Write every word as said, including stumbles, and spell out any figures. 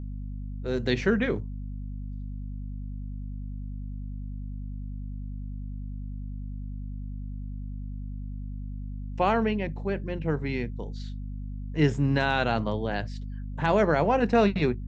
Uh, they sure do. Farming equipment or vehicles is not on the list. However, I want to tell you,